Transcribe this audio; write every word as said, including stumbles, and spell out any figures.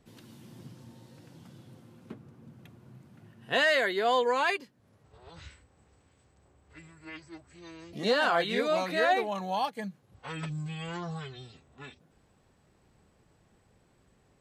Hey, are you all right? Uh, are you guys okay? Yeah, yeah are you, you okay? Well, you're the one walking. I know, honey, but